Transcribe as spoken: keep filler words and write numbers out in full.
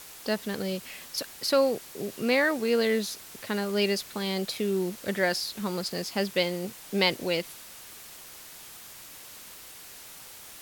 Definitely. So, so w- Mayor Wheeler's kind of latest plan to address homelessness has been met with